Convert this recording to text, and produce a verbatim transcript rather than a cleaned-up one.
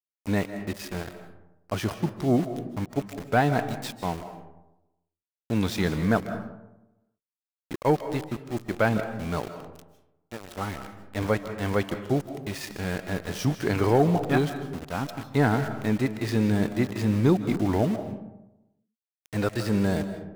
Nee, dit, uh, als je goed proeft, dan proef je bijna iets van gecondenseerde melk. Als je ogen dicht doet, proef je bijna melk. Heel zwaar. En wat, en wat je proeft is uh, uh, zoet en romig dus. Ja, inderdaad. Ja, en dit is een, uh, dit is een milky oolong. En dat is een, uh,